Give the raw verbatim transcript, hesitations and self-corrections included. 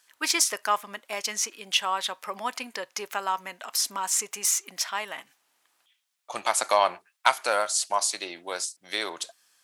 which is the government agency in charge of promoting the development of smart cities in Thailand. Khun Pasakon, after smart city was built,